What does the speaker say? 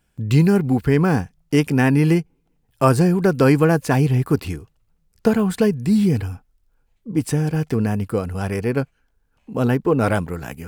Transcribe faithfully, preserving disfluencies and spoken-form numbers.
Dinner बुफेमा एक नानीले अझ एउटा दही वडा चाहिरहेको थियो तर उसलाई दिइएन। बिचरा त्यो नानीको अनुहार हेरेर मलाई पो नराम्रो लाग्यो।